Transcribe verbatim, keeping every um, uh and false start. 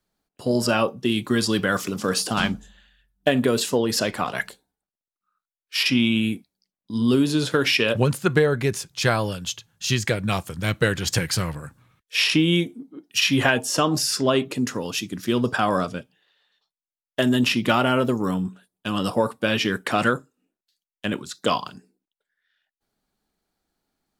pulls out the grizzly bear for the first time and goes fully psychotic. She loses her shit. Once the bear gets challenged, she's got nothing. That bear just takes over. She she had some slight control. She could feel the power of it. And then she got out of the room, and when the Hork-Bajir cut her, and it was gone.